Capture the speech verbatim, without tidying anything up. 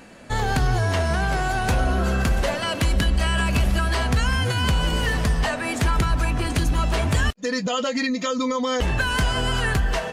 तेरी दादागिरी निकाल दूंगा मैं।